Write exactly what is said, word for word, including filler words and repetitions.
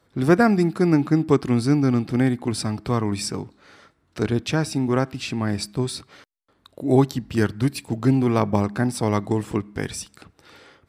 Îl vedeam din când în când pătrunzând în întunericul sanctuarului său. Trecea singuratic și maestos, cu ochii pierduți, cu gândul la Balcani sau la Golful Persic.